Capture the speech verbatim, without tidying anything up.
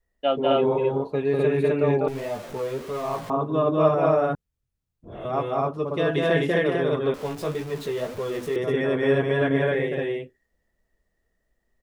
तो सजेशन तो मैं आपको एक आप मतलब आप आप लोग क्या डिसाइड डिसाइड कर, मतलब कौन सा बिजनेस चाहिए आपको? जैसे मेरा मेरा मेरा मेरा